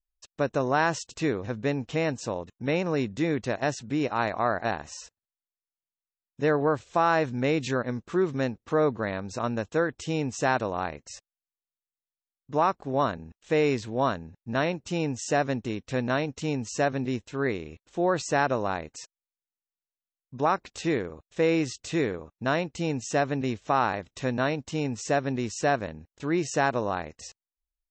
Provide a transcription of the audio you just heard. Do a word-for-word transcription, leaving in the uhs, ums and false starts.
but the last two have been cancelled, mainly due to S B I R S. There were five major improvement programs on the thirteen satellites. Block one, Phase one, nineteen seventy to nineteen seventy-three, four satellites. Block two, Phase two, nineteen seventy-five to nineteen seventy-seven, three satellites.